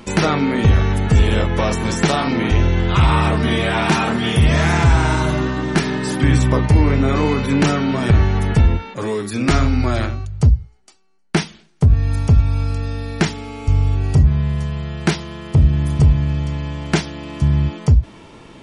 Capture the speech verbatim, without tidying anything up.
И опасность там, и армия, армия. Спи спокойно, родина моя, родина моя.